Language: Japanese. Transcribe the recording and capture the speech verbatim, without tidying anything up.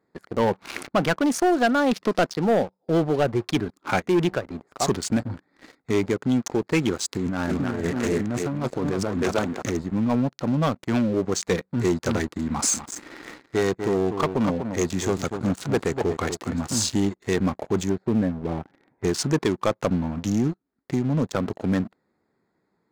ですけど、まあ逆にそうじゃない人たちも応募ができるっていう理解でいいですか？はい、そうですね。うんえー、逆にこう定義はしていないので、えー、皆さんがこうデザイン、デザインだ、えー、自分が思ったものは基本応募して、えー、いただいています。えっと、過去の、えー、受賞作品すべて公開していますし、えー、まあここ十数年はすべ、えー、て受かったものの理由っていうものをちゃんとコメント